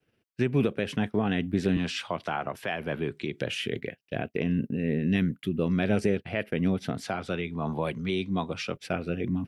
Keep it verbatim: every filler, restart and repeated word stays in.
azért Budapestnek van egy bizonyos határa, felvevő képessége. Tehát én nem tudom, mert azért hetven-nyolcvan százalékban, vagy még magasabb százalékban